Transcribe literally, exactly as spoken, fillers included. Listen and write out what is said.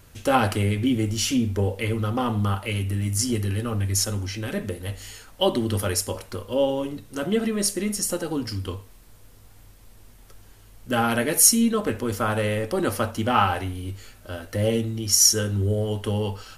che vive di cibo e una mamma e delle zie e delle nonne che sanno cucinare bene, ho dovuto fare sport. Ho- la mia prima esperienza è stata col judo da ragazzino, per poi fare, poi ne ho fatti vari, eh, tennis, nuoto,